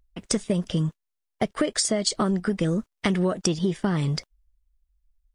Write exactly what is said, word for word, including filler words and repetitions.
back to thinking. A quick search on Google, and what did he find?